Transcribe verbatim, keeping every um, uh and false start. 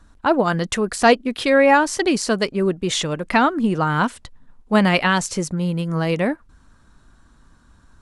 "I wanted to excite your curiosity so that you would be sure to come," he laughed, when I asked his meaning later.